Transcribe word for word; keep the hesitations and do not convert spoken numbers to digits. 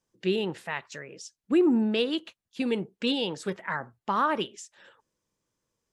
being factories. We make human beings with our bodies.